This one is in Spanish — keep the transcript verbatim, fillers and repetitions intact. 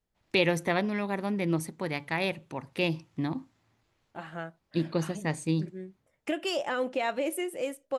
pero estaba en un lugar donde no se podía caer, ¿por qué? ¿No? Ajá. Y cosas Ay, así. ujú. Creo que aunque a veces es